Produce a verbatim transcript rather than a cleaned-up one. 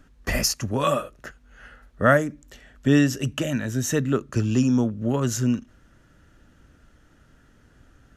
best work, right? Because again, as I said, look, Golema wasn't